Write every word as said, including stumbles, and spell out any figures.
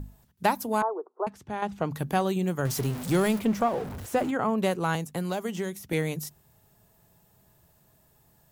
That's why with FlexPath from Capella University, you're in control. Set your own deadlines and leverage your experience